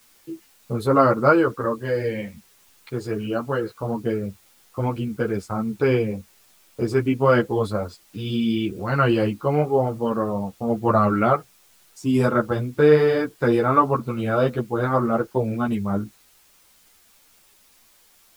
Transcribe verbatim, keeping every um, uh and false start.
Entonces, la verdad, yo creo que, que sería pues como que, como que interesante ese tipo de cosas. Y bueno, y ahí como, como por, como por hablar, si de repente te dieran la oportunidad de que puedes hablar con un animal,